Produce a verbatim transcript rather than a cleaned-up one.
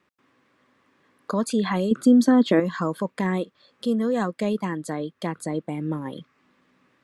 嗰次喺尖沙咀厚福街見到有雞蛋仔格仔餅賣